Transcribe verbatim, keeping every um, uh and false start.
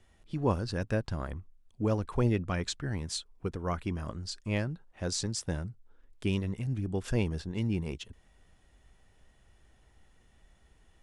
He was, at that time, well acquainted by experience with the Rocky Mountains and has since then gained an enviable fame as an Indian agent.